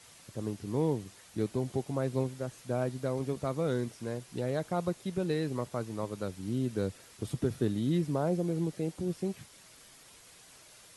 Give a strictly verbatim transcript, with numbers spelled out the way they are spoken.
apartamento novo, e eu tô um pouco mais longe da cidade da onde eu tava antes, né? E aí acaba que, beleza, uma fase nova da vida, tô super feliz, mas ao mesmo tempo sente